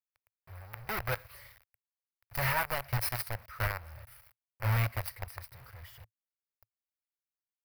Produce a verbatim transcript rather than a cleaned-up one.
But to have that consistent prayer life will make us consistent Christians.